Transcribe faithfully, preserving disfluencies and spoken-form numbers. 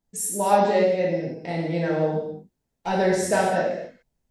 logic and, and, you know, other stuff that